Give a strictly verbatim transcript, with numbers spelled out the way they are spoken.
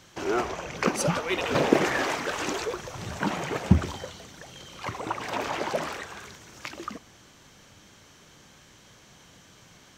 Ja, that's not the way to do it.